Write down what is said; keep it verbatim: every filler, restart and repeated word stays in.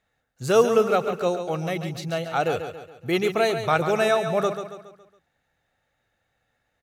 जौ लोंग्राफोरखौ अननाय दिन्थिनाय आरो बेनिफ्राय बारग'नायाव मदद